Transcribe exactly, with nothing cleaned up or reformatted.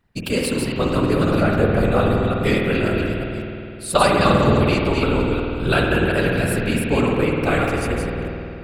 ఈ కేసు పంతొమ్మిది వందల డెబ్బై నాలుగు ఏప్రిల్ సాయి లండన్ ఎలక్ట్రిసిటీ బోర్డుపై దాడి చేసేసింది.